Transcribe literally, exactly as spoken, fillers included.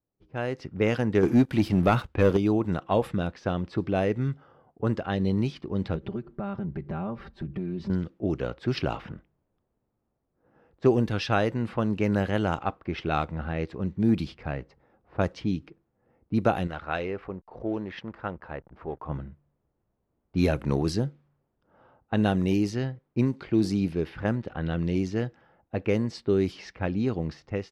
während der üblichen Wachperioden aufmerksam zu bleiben und einen nicht unterdrückbaren Bedarf zu dösen oder zu schlafen. Zu unterscheiden von genereller Abgeschlagenheit und Müdigkeit, Fatigue, die bei einer Reihe von chronischen Krankheiten vorkommen. Diagnose: Anamnese inklusive Fremdanamnese, ergänzt durch Skalierungstests